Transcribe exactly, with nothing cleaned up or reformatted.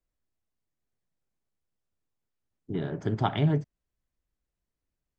Dạ, thỉnh thoảng thôi.